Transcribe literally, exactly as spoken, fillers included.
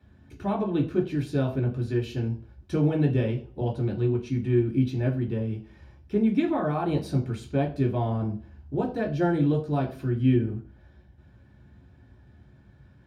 probably put yourself in a position to win the day, ultimately, which you do each and every day. Can you give our audience some perspective on what that journey looked like for you?